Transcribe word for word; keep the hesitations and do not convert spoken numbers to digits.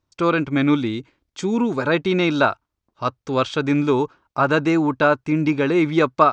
Restaurant ಮೆನುಲಿ ಚೂರೂ ವೆರೈಟಿನೇ ಇಲ್ಲ, ಹತ್ತ್ ವರ್ಷದಿಂದ್ಲೂ ಅದದೇ ಊಟ ತಿಂಡಿಗಳೇ ಇವ್ಯಪ್ಪ.